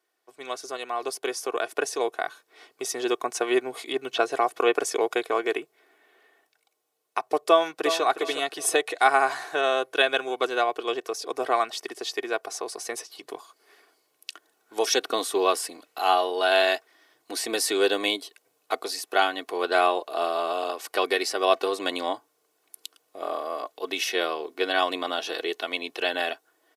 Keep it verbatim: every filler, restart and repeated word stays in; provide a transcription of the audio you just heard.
V minulej sezóne mal dosť priestoru aj v presilovkách. Myslím, že dokonca v jednu, jednu časť hral v prvej presilovke Calgary. A potom prišiel no, akoby prišiel. nejaký sek a uh, tréner mu vôbec nedával príležitosť. Odohral len štyridsaťštyri zápasov z osemdesiatdva. Vo všetkom súhlasím, ale musíme si uvedomiť, ako si správne povedal, uh, v Calgary sa veľa toho zmenilo. Uh, odišiel generálny manažér, je tam iný tréner,